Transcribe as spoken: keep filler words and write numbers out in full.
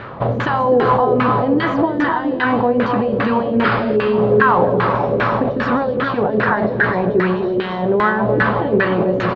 So um, in this one I am going to be doing a owl, which is really cute on cards for graduation or anybody who's